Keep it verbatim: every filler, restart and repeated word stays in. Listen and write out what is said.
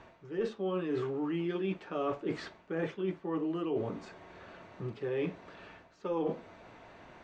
This one is really tough, especially for the little ones. Okay, so